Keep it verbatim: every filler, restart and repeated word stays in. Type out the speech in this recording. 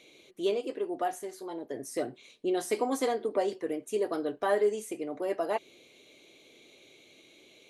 tiene que preocuparse de su manutención. Y no sé cómo será en tu país, pero en Chile cuando el padre dice que no puede pagar,